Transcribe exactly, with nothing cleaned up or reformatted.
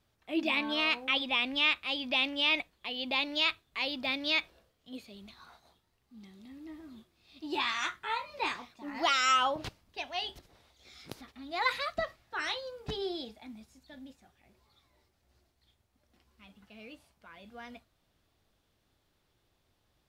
Are you done no. yet? Are you done yet? Are you done yet? Are you done yet? Are you done yet? You say no. No, no, no. Yeah, I'm now done. Wow. Can't wait. So I'm going to have to find these. And this is going to be so hard. I think I already spotted one.